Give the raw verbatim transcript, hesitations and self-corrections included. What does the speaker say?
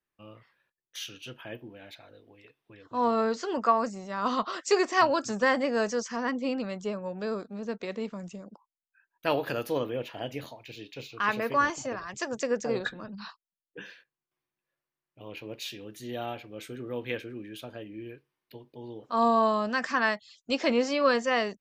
呃豉汁排骨呀啥的，我也我也会弄。哦，这么高级呀！这个菜我只在那个就茶餐厅里面见过，没有没有在别的地方见过。但我可能做的没有茶餐厅好，这是这是这啊，没是非常关系啦，这个这个这个有什么呢？然后什么豉油鸡啊，什么水煮肉片、水煮鱼、酸菜鱼都都做。哦，那看来你肯定是因为在